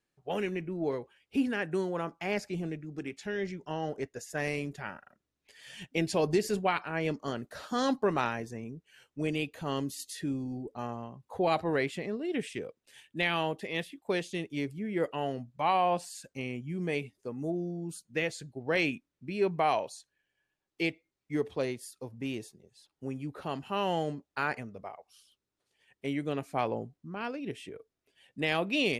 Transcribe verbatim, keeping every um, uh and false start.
want him to do, or he's not doing what I'm asking him to do, but it turns you on at the same time. And so this is why I am uncompromising when it comes to uh, cooperation and leadership. Now, to answer your question, if you're your own boss and you make the moves, that's great. Be a boss at your place of business. When you come home, I am the boss, and you're going to follow my leadership. Now, again,